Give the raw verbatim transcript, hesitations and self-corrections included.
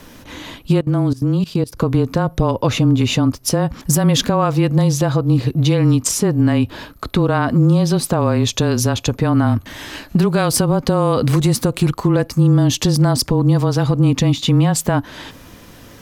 Jedną z nich jest kobieta po osiemdziesiątce. Zamieszkała w jednej z zachodnich dzielnic Sydney, która nie została jeszcze zaszczepiona. Druga osoba to dwudziestokilkuletni mężczyzna z południowo-zachodniej części miasta.